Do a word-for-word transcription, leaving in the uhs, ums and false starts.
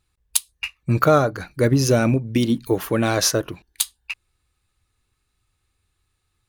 Nkaaga gabizaamu bbiri ofuna asatu.